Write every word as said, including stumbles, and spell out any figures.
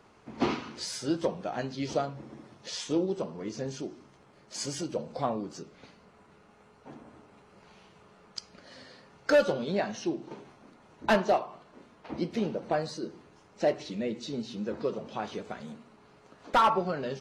十种的氨基酸，十五种维生素，十四种矿物质。各种营养素按照一定的方式在体内进行着各种化学反应，大部分人